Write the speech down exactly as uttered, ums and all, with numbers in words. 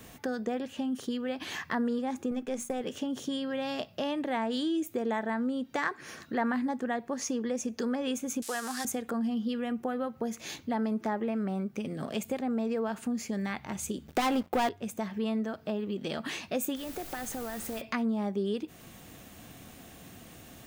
del jengibre, amigas, tiene que ser jengibre en raíz de la ramita, la más natural posible. Si tú me dices si podemos hacer con jengibre en polvo, pues lamentablemente no. Este remedio va a funcionar así, tal y cual estás viendo el video. El siguiente paso va a ser añadir